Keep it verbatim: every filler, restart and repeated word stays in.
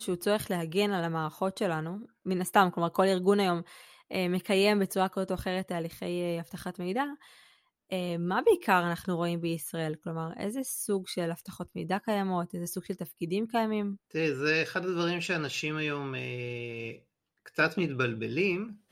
שהוא צורך להגן על המערכות שלנו, מן הסתם, כלומר כל ארגון היום מקיים בצורה כזאת או אחרת תהליכי הבטחת מידע, מה בעיקר אנחנו רואים בישראל? כלומר, איזה סוג של הבטחות מידע קיימות, איזה סוג של תפקידים קיימים? תראה, זה אחד הדברים שאנשים היום קצת מתבלבלים,